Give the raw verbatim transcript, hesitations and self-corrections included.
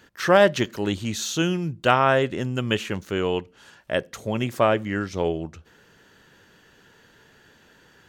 Tragically, he soon died in the mission field at twenty-five years old.